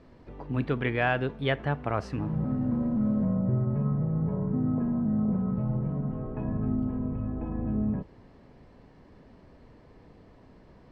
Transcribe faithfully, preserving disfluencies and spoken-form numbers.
Muito obrigado e até a próxima.